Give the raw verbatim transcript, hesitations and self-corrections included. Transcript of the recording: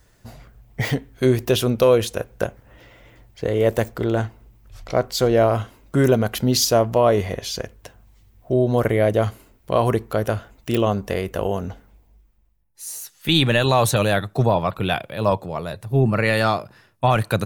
yhtä sun toista, että se ei jätä kyllä katsojaa kylmäksi missään vaiheessa, että huumoria ja vauhdikkaita tilanteita on. Viimeinen lause oli aika kuvaava kyllä elokuvalle, että huumoria ja vauhdikkaita